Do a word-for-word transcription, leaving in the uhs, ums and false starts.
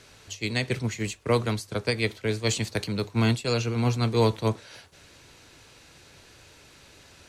Czyli najpierw musi być program, strategia, która jest właśnie w takim dokumencie, ale żeby można było to